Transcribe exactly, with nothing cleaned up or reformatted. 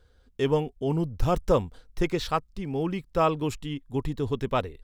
এবং অনুধ্বার্তম থেকে সাতটি মৌলিক তাল গোষ্ঠী গঠিত হতে পারে।